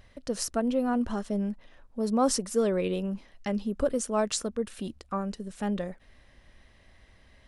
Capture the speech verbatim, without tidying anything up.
The act of sponging on Puffin was most exhilarating, and he put his large slippered feet onto the fender.